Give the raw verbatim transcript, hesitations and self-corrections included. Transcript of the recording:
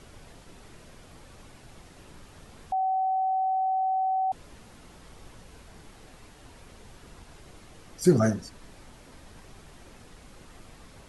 Silêncio.